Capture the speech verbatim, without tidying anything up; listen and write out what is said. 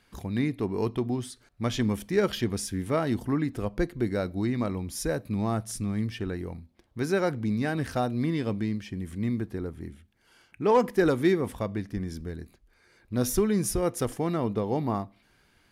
מכונית או באוטובוס, מה שמבטיח שבסביבה יוכלו להתרפק בגעגועים על עומסי התנועה הצנועים של היום. וזה רק בניין אחד מיני רבים שנבנים בתל אביב. לא רק תל אביב הפכה בלתי נסבלת. נסו לנסוע צפונה או דרומה,